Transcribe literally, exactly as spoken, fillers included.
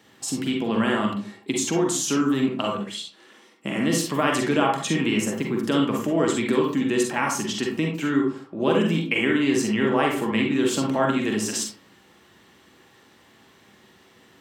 some people around, it's towards serving others. And this provides a good opportunity, as I think we've done before, as we go through this passage, to think through what are the areas in your life where maybe there's some part of you that is just